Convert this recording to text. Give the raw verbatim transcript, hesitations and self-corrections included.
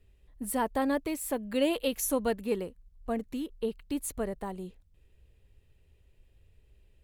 जाताना ते सगळे एकसोबत गेले, पण ती एकटीच परत आली.